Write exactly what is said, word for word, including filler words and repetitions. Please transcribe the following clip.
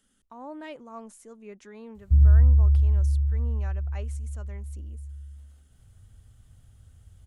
All night long, Sylvia dreamed of burning volcanoes springing out of icy southern seas.